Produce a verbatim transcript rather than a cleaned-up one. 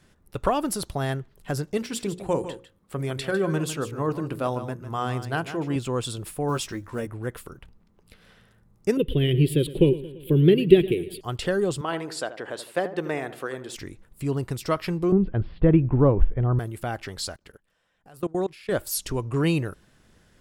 The province's plan has an interesting quote from the Ontario Minister of Northern Development, Mines, Natural Resources and Forestry, Greg Rickford. In the plan, he says, quote, "For many decades, Ontario's mining sector has fed demand for industry, fueling construction booms and steady growth in our manufacturing sector. As the world shifts to a greener,